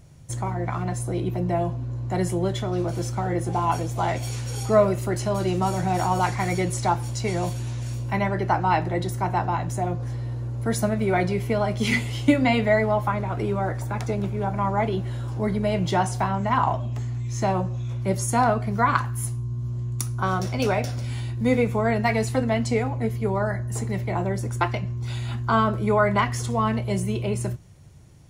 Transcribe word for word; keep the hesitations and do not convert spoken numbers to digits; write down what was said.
this card, honestly, even though that is literally what this card is about, is like growth, fertility, motherhood, all that kind of good stuff too. I never get that vibe, but I just got that vibe. So for some of you, I do feel like you, you may very well find out that you are expecting if you haven't already, or you may have just found out. So if so, congrats. Um, anyway, moving forward, and that goes for the men too, if your significant other is expecting. Um, your next one is the Ace of